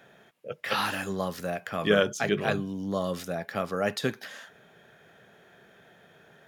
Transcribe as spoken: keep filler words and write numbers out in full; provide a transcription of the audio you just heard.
God, I love that cover. Yeah, it's a good I, I one. love that cover. I took